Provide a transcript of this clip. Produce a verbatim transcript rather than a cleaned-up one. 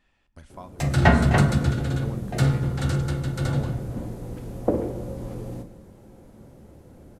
My father. No one. No one.